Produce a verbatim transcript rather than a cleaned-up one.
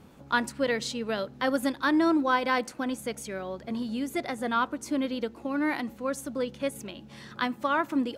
On Twitter, she wrote, "I was an unknown wide-eyed twenty-six-year-old, and he used it as an opportunity to corner and forcibly kiss me. I'm far from the